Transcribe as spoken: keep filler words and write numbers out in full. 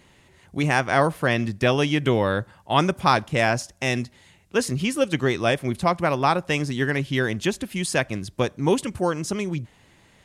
we have our friend Della Yador on the podcast. And listen, he's lived a great life, and we've talked about a lot of things that you're going to hear in just a few seconds. But most important, something we